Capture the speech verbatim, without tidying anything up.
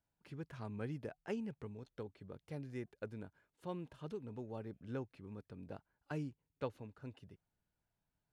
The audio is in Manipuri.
ꯍꯧꯈꯤꯕ ꯊꯥ ꯃꯔꯤꯗ ꯑꯩꯅ ꯄ꯭ꯔꯃꯣꯠ ꯇꯧꯈꯤꯕ ꯀꯦꯟꯗꯤꯗꯦꯠ ꯑꯗꯨꯅ ꯐꯝ ꯊꯥꯗꯣꯛꯅꯕ ꯋꯥꯔꯦꯞ ꯂꯧꯈꯤꯕ ꯃꯇꯝꯗ ꯑꯩ ꯇꯧꯐꯝ ꯈꯪꯈꯤꯗꯦ꯫